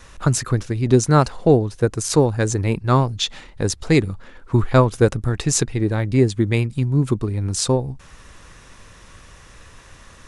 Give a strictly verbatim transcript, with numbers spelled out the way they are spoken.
Consequently, he does not hold that the soul has innate knowledge, as Plato, who held that the participated ideas remain immovably in the soul.